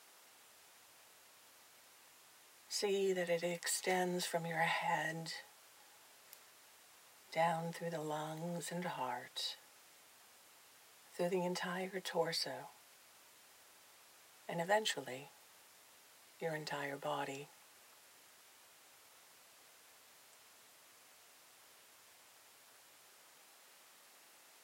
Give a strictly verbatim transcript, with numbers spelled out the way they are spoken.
See that it extends from your head down through the lungs and heart, through the entire torso, and eventually your entire body.